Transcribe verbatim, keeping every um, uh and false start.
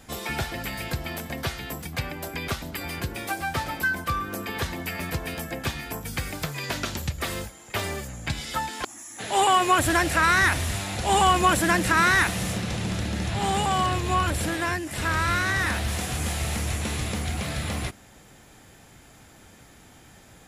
莫斯兰塔，哦，莫斯兰塔，哦，莫斯兰塔。